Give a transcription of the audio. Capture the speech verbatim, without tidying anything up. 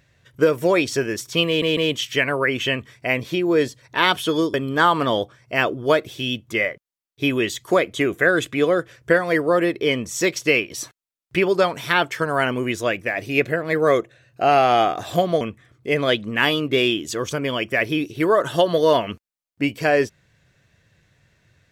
the voice of this teenage generation, and he was absolutely phenomenal at what he did. He was quick, too. Ferris Bueller apparently wrote it in six days. People don't have turnaround in movies like that. He apparently wrote uh, Home Alone in like nine days or something like that. He, he wrote Home Alone because